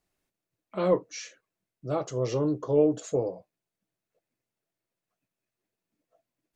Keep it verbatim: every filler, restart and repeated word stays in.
Ouch! That was uncalled for.